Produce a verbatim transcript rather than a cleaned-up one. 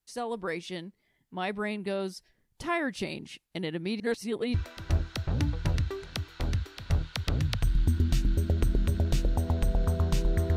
celebration, my brain goes, tire change, and it immediately...